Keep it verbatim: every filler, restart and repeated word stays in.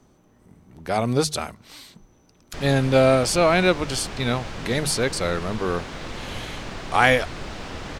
got him this time. And uh, so I ended up with just, you know, game six. I remember I